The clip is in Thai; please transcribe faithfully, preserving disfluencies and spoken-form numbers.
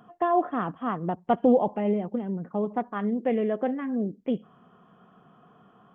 ก้าวขาผ่านแบบประตูออกไปเลยอะคุณแอมเหมือนเขาสตันไปเลยแล้วก็นั่งติด